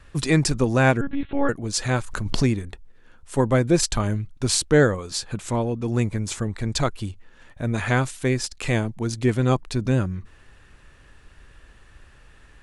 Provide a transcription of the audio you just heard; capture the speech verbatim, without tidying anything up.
moved into the ladder before it was half completed, for by this time the Sparrows had followed the Lincolns from Kentucky, and the half-faced camp was given up to them.